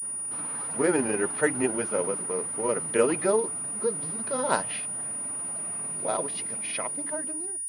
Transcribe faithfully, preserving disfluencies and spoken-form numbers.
women that are pregnant with a, with, with what, a billy goat? Good gosh. Wow, was she got a shopping cart in there?